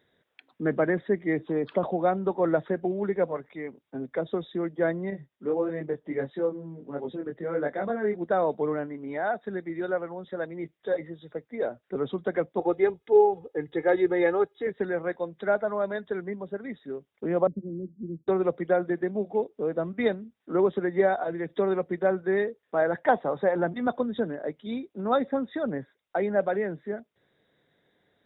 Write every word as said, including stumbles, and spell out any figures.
me parece que se está jugando con la fe pública, porque en el caso del señor Yáñez, luego de la investigación, una comisión de investigadores de la Cámara de Diputados, por unanimidad se le pidió la renuncia a la ministra y se hizo efectiva. Pero resulta que al poco tiempo, entre gallo y medianoche, se le recontrata nuevamente el mismo servicio. Lo mismo pasa con el director del hospital de Temuco, donde también, luego se le lleva al director del hospital de Para las Casas. O sea, en las mismas condiciones. Aquí no hay sanciones, hay una apariencia.